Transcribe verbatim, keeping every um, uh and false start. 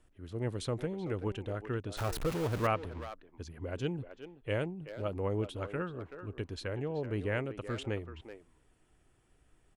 He was looking for something of which a doctor at this hospital had robbed him, as he imagined, and, not knowing which doctor, looked at this annual and began at the first name.